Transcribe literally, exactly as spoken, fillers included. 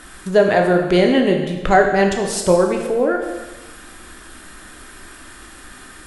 them ever been in a departmental store before?